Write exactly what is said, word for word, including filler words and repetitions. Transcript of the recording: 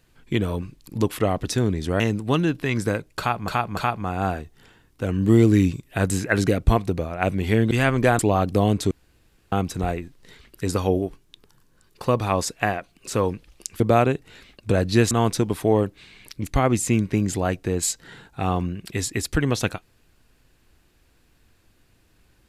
you know, look for the opportunities, right? And one of the things that caught my, caught my, caught my eye that I'm really, I just, I just got pumped about, I've been hearing, we haven't gotten logged on to it tonight, is the whole Clubhouse app. So about it, but I just went on to it before. You've probably seen things like this. Um, it's, it's pretty much like a